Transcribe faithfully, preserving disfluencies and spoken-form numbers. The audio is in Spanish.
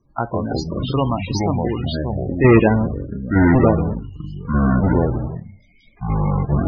Atenas, Roma, Estambul, Teherán, Milano.